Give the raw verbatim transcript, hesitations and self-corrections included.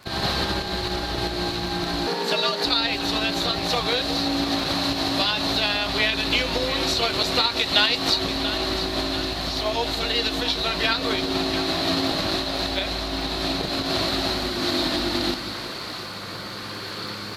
It's a low tide, so that's not so good. But uh, we had a new moon, so it was dark at night. So hopefully the fish are going to be hungry. Okay.